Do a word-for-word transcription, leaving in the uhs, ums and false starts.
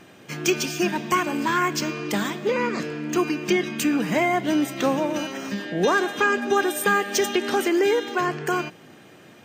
Did you hear about Elijah died? Yeah, Toby did it to heaven's door. What a fright, what a sight, just because he lived right, God